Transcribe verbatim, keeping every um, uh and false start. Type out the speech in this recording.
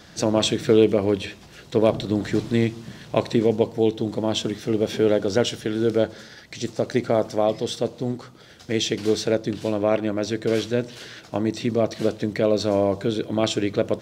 A második félidőben, hogy tovább tudunk jutni, aktívabbak voltunk a második félidőben, főleg az első félidőben kicsit taktikát változtattunk, mélységből szerettünk volna várni a Mezőkövesdet, amit hibát követtünk el, az a, köz, a második lepat